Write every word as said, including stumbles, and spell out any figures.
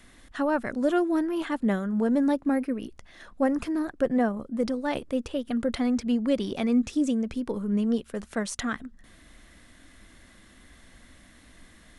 However, little one may have known women like Marguerite, one cannot but know the delight they take in pretending to be witty and in teasing the people whom they meet for the first time.